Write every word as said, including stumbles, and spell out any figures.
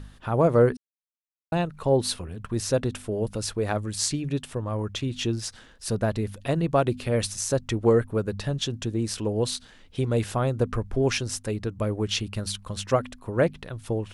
However, if the plan calls for it, we set it forth as we have received it from our teachers, so that if anybody cares to set to work with attention to these laws, he may find the proportions stated by which he can construct correct and faultless